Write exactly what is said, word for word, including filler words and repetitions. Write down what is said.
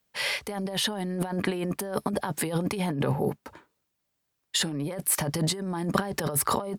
der an der Scheunenwand lehnte und abwehrend die Hände hob. Schon jetzt hatte Jim ein breiteres Kreuz